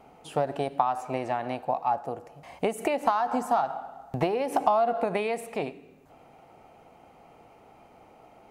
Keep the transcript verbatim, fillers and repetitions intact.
ईश्वर के पास ले जाने को आतुर थी। इसके साथ ही साथ देश और प्रदेश के